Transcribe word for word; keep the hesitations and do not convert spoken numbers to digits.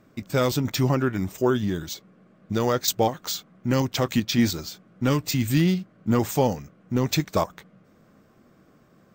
eight thousand two hundred four years. No Xbox, no Chuck E. Cheese's, no T V, no phone, no TikTok.